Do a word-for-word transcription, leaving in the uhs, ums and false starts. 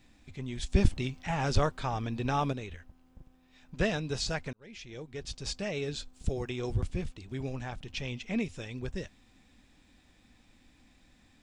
We can use fifty as our common denominator. Then the second ratio gets to stay as forty over fifty. We won't have to change anything with it.